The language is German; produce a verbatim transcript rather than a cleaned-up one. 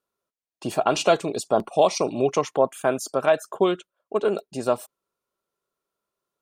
Die Veranstaltung ist bei Porsche- und Motorsport-Fans bereits Kult und in dieser